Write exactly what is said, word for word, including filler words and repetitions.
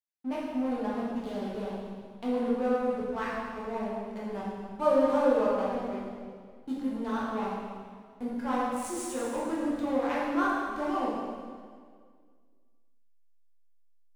Next morning the hunt began again, and when the road through the black forest and the ho-ho of the hundred, he could not rest, and cried, "Sister, open the door, I must go."